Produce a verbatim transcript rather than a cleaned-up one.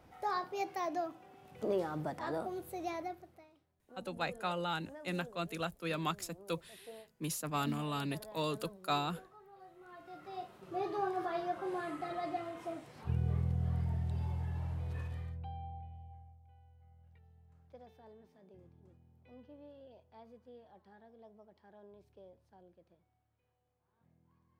तो आप बता दो. Niin, आप बता दो. मुझसे ज्यादा पता है. Katupaikka ollaan ennakkoon tilattu ja maksettu, missä vaan ollaan nyt oltukaan. तेरह साल में शादी हुई थी. उनकी भी ऐसी थी, अठारह के लगभग अठारह उन्नीस के साल के थे.